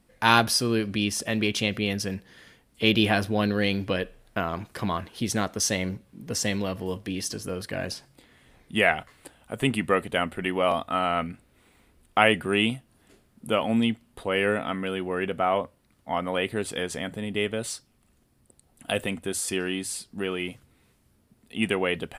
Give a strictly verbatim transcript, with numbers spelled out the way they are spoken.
absolute beasts, N B A champions, and A D has one ring, but um, come on, he's not the same the same level of beast as those guys. Yeah, I think you broke it down pretty well. Um, I agree. The only player I'm really worried about on the Lakers is Anthony Davis. I think this series really, either way, dep-